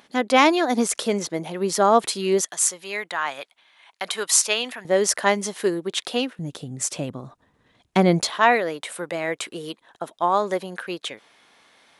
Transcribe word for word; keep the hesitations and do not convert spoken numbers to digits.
Now Daniel and his kinsmen had resolved to use a severe diet and to abstain from those kinds of food which came from the king's table, and entirely to forbear to eat of all living creatures.